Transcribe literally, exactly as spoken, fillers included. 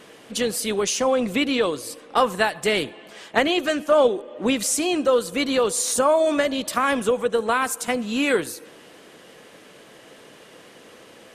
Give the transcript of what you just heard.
agency was showing videos of that day. And even though we've seen those videos so many times over the last ten years,